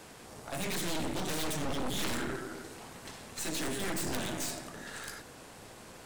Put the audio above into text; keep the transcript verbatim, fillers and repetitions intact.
I think as we look ahead to a new year, since you're here tonight,